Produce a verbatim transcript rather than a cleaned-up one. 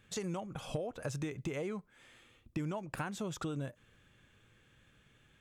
Det er enormt hårdt. Altså det, det er jo det er jo enormt grænseoverskridende.